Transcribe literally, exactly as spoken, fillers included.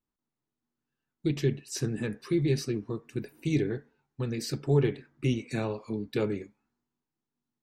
Richardson had previously worked with Feeder when they supported B L O W.